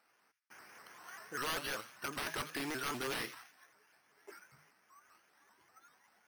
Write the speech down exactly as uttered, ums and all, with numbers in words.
Roger, the backup team is on the way.